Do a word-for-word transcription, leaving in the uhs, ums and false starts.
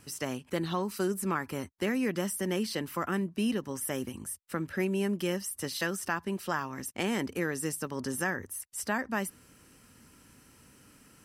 Day than Whole Foods Market. They're your destination for unbeatable savings. From premium gifts to show-stopping flowers and irresistible desserts. Start by